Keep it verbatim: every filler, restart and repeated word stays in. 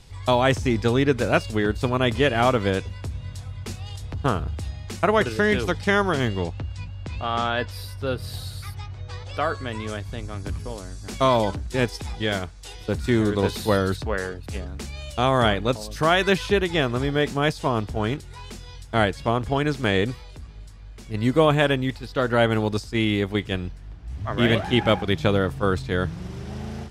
Oh, I see. Deleted that. That's weird. So when I get out of it, huh? How do I change the camera angle? Uh, it's the start menu, I think, on controller. Oh, it's yeah, the two little squares. Squares, yeah. All right, let's try this shit again. Let me make my spawn point. All right, spawn point is made, and you go ahead and you just start driving, and we'll just see if we can even keep up with each other at first here.